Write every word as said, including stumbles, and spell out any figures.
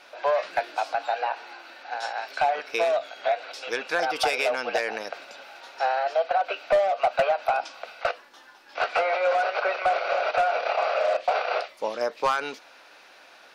Po, nagpapatala. Uh, Carl okay. po. We'll try to check in on their net. Uh, net traffic po, mapayapa. For F one,